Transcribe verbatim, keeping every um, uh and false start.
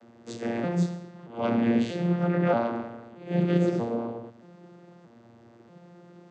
stands one nation under God, indivisible,